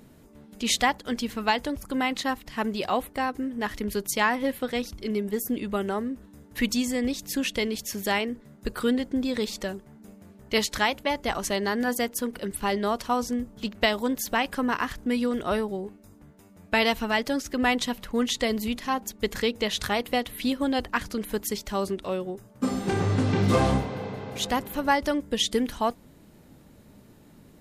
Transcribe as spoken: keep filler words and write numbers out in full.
Die Stadt und die Verwaltungsgemeinschaft haben die Aufgaben nach dem Sozialhilferecht in dem Wissen übernommen, für diese nicht zuständig zu sein, begründeten die Richter. Der Streitwert der Auseinandersetzung im Fall Nordhausen liegt bei rund zwei Komma acht Millionen Euro. Bei der Verwaltungsgemeinschaft Hohenstein-Südharz beträgt der Streitwert vierhundertachtundvierzigtausend Euro. Stadtverwaltung bestimmt Hort